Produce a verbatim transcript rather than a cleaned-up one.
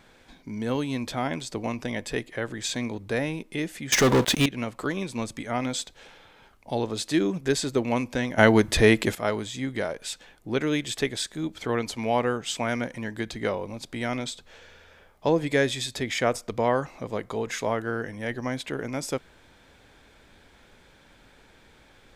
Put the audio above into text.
million times. The one thing I take every single day. If you struggle to eat enough greens, and let's be honest, all of us do, this is the one thing I would take if I was you guys. Literally just take a scoop, throw it in some water, slam it, and you're good to go. And let's be honest, all of you guys used to take shots at the bar of like Goldschlager and Jägermeister, and that stuff